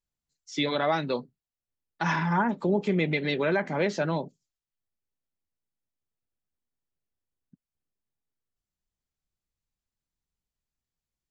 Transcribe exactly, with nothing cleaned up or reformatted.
Sigo grabando. Ah, ¿cómo que me, me, me duele la cabeza? No.